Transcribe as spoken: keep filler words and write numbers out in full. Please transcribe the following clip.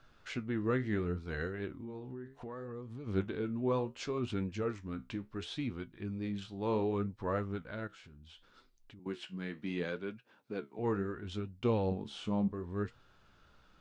should be regular there, it will require a vivid and well-chosen judgment to perceive it in these low and private actions, to which may be added that order is a dull, sombre virtue.